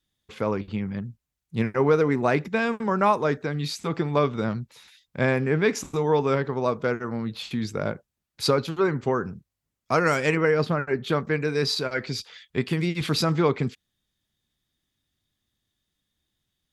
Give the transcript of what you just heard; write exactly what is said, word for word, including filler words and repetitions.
fellow human. You know, whether we like them or not like them, you still can love them. And it makes the world a heck of a lot better when we choose that. So it's really important. I don't know. Anybody else want to jump into this? Because uh, it can be, for some people, it can